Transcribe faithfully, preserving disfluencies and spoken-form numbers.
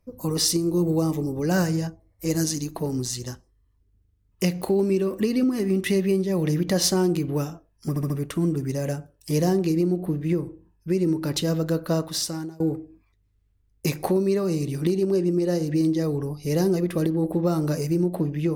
olusinga obuwanvu mu Bulaaya era ziriko omuzira. Ekkuumiro lirimu ebintu eby'enjawulo ebitasangibwa mu bitundu birala era ng'ebimu ku byo biri mu katyabaga ka kusaanawo. Ekkuumiro eryo lirimu ebimera eby'enjawulo era nga bitwalibwa okuba nga ebimu ku byo